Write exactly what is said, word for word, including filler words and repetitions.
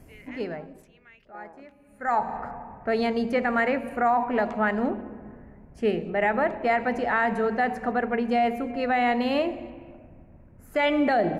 કહેવાય? તો આ છે ફ્રોક. તો અહીંયા નીચે તમારે ફ્રોક લખવાનું છે, બરાબર. ત્યાર પછી આ જોતાં જ ખબર પડી જાય શું કહેવાય આને? સેન્ડલ્સ.